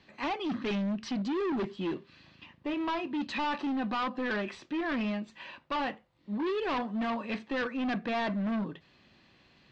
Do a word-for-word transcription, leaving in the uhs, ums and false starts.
anything to do with you. They might be talking about their experience, but we don't know if they're in a bad mood.